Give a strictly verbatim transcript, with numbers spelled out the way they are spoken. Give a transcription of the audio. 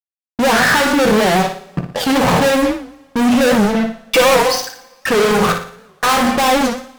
Iachau mwyr, cylchwyn, hyn, jobs, cylch, arbaid,